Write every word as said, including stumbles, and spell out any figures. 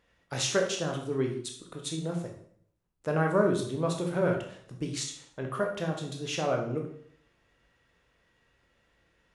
I stretched out of the reeds, but could see nothing. Then I rose, and he must have heard the beast, and crept out into the shallow and looked